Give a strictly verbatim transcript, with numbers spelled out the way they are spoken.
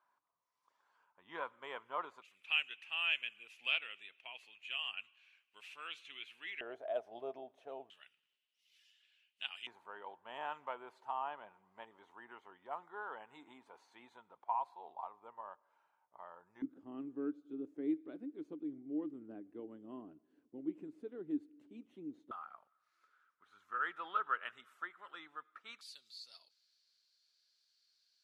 You have, may have noticed that from time to time in this letter, the Apostle John refers to his readers as little children. Now, he's a very old man by this time, and many of his readers are younger, and he, he's a seasoned apostle. A lot of them are, are new converts to the faith, but I think there's something more than that going on. When we consider his teaching style, which is very deliberate, and he frequently repeats himself.